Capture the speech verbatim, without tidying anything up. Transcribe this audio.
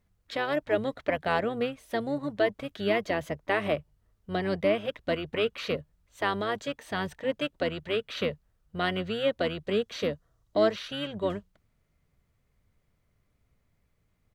चार प्रमुख प्रकारों में समूहबद्ध किया जा सकता है: मनोदैहिक परिप्रेक्ष्य, सामाजिक सांस्कृतिक परिप्रेक्ष्य, मानवीय परिप्रेक्ष्य और शील गुण